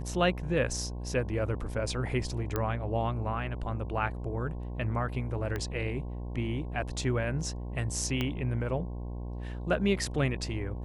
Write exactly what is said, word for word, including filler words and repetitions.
"It's like this," said the other professor, hastily drawing a long line upon the blackboard and marking the letters A, B at the two ends, and C in the middle. "Let me explain it to you.